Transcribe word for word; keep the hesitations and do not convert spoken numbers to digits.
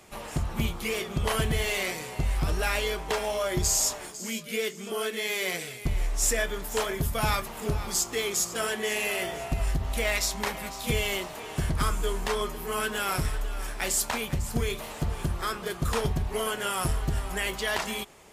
We get money, Liar Boys, we get money. seven forty-five Cooper stay stunning. Cash me if you can, I'm the road runner. I speak quick, I'm the coke runner. Niger D